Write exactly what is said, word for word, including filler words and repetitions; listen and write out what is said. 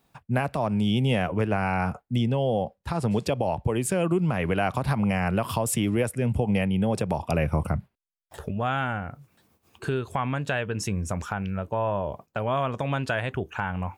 ณตอนนี้เนี่ยเวลา Nino ถ้าสมมุติจะบอกโปรดิวเซอร์รุ่นใหม่เวลาเขาทำงานแล้วเขาซีเรียสเรื่องพวกนี้ Nino จะบอกอะไรเขาครับผมว่าคือความมั่นใจเป็นสิ่งสำคัญแล้วก็แต่ว่าเราต้องมั่นใจให้ถูกทางเนาะ